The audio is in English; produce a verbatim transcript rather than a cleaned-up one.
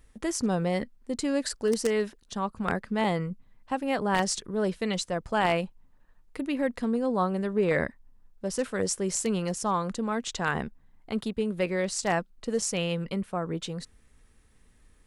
At this moment, the two exclusive Chalkmark men, having at last really finished their play, could be heard coming along in the rear, vociferously singing a song to march time, and keeping vigorous step to the same in far-reaching